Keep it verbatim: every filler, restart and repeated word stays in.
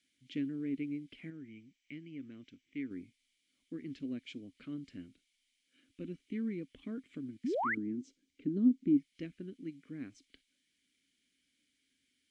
generating and carrying any amount of theory or intellectual content. But a theory apart from experience cannot be definitely grasped.